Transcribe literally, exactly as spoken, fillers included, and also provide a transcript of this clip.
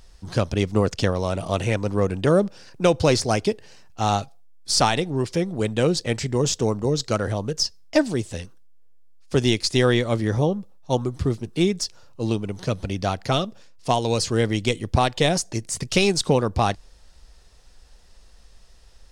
Company of North Carolina on Hamlin Road in Durham. No place like it. Uh, siding, roofing, windows, entry doors, storm doors, gutter helmets, everything for the exterior of your home, home improvement needs, aluminum company dot com. Follow us wherever you get your podcast. It's the Canes Corner Podcast.